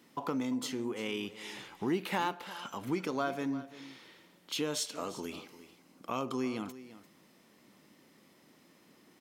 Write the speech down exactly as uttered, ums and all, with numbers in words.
Welcome into a recap of week eleven. Just ugly. Ugly.